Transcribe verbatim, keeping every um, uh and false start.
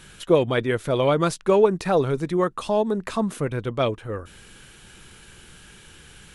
Go, my dear fellow, I must go and tell her that you are calm and comforted about her.